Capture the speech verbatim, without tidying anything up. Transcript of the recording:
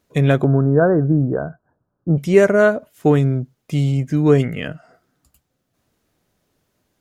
En la comunidad de Villa y Tierra Fuentidueña.